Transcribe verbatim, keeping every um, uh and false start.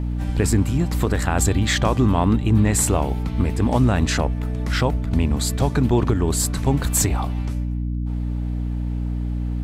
Präsentiert von der Käserei Stadelmann in Nesslau mit dem Onlineshop shop Bindestrich toggenburgerlust punkt c h.